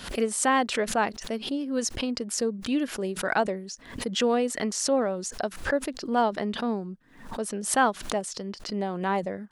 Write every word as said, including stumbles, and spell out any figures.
It is sad to reflect that he who was painted so beautifully for others, the joys and sorrows of perfect love and home, was himself destined to know neither.